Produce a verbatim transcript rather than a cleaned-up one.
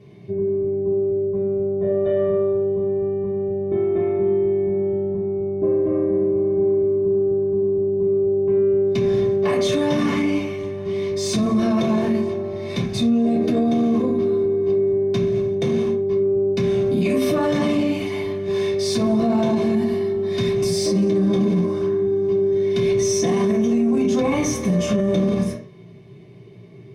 Silently we dress the truth.